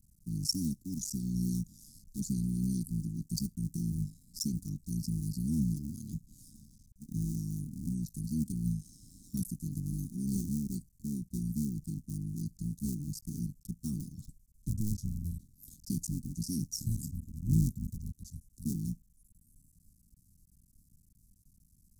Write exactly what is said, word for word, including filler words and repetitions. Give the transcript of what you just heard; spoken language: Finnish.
sillä kurssilla ja tosiaan yli neljäkymmentä vuotta sitten tein sen kautta ensimmäisen ohjelmani. Ja muistan senkin haastateltavana oli juuri Kuopion viulukilpailun voittanut viulisti Erkki Palola. Ja vuosi oli? seitsemänkymmentäseitsemän. neljäkymmentä vuotta sitten. Kyllä.